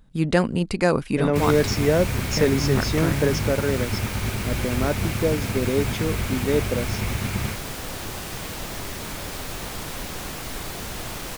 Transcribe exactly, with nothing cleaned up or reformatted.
You don't need to go if you don't want to. En la universidad se licenció en tres carreras: matemáticas, derecho y letras.